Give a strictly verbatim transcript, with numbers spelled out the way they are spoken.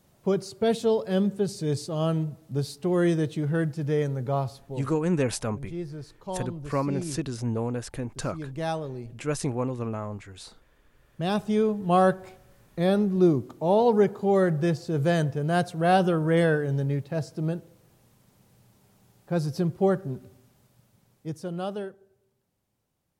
put special emphasis on the story that you heard today in the gospel. You go in there, Stumpy, said a prominent citizen known as Kentuck, addressing one of the loungers. Matthew, Mark, and Luke all record this event, and that's rather rare in the New Testament because it's important. It's another